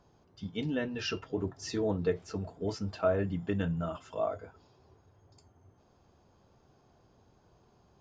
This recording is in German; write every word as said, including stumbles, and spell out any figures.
Die inländische Produktion deckt zum großen Teil die Binnennachfrage.